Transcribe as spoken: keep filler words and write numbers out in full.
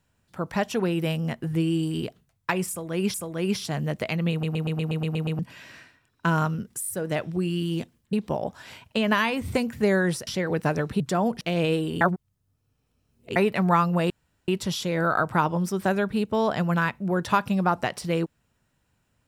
perpetuating the isolation that the enemy um, so that we people. And I think there's share with other people. Don't a right and wrong way to share our problems with other people. And when I we're talking about that today,